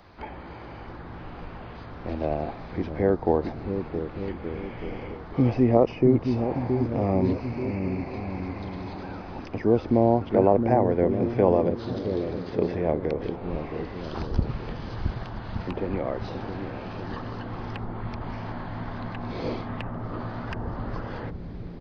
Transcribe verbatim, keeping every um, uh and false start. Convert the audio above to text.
and a piece of paracord. You see how it shoots. Um, it's real small. It's got a lot of power though for the feel of it. So we'll see how it goes. From ten yards.